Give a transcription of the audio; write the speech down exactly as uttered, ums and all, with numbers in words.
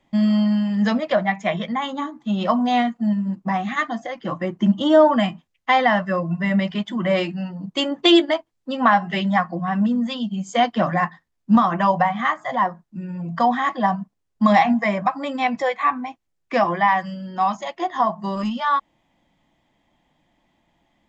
Ừm, giống như kiểu nhạc trẻ hiện nay nhá, thì ông nghe ừm, bài hát nó sẽ kiểu về tình yêu này, hay là kiểu về mấy cái chủ đề ừm, tin tin đấy. Nhưng mà về nhạc của Hòa Minzy thì sẽ kiểu là mở đầu bài hát sẽ là ừm, câu hát là mời anh về Bắc Ninh em chơi thăm ấy, kiểu là nó sẽ kết hợp với